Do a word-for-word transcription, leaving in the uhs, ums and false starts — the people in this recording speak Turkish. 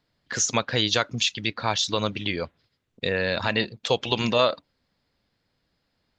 kısma kayacakmış gibi karşılanabiliyor. Ee, hani toplumda